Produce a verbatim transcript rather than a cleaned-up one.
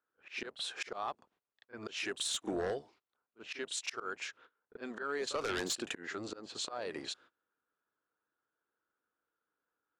ship's shop, and the ship's school, the ship's church, and various other institutions and societies.